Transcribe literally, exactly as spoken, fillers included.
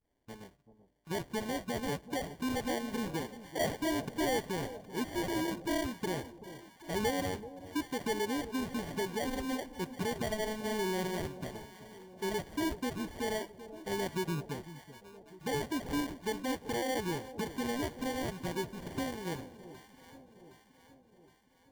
Nuestro mes de agosto sigue bendigo. Este esposo, este es el encuentro. Allora, tutto quello che si svegliarono e prepararono le loro lampade. E le scelte dissero alla ferita: dateci del vostro olio, perché le nostre lampade si spengono.